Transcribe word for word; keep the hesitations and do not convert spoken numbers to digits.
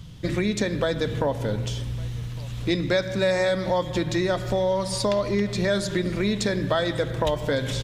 written by the prophet. In Bethlehem of Judea, for so it has been written by the prophet.